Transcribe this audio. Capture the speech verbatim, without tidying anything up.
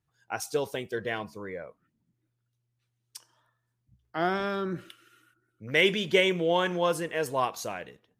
I still think they're down three oh. Um, maybe game one wasn't as lopsided.